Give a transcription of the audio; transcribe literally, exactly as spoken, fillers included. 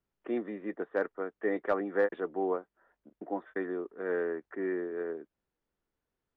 quem visita Serpa tem aquela inveja boa de um concelho uh, que uh,